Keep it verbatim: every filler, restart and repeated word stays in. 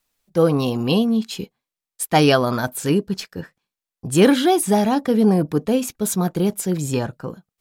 Тония Меничи стояла на цыпочках, держась за раковину и пытаясь посмотреться в зеркало.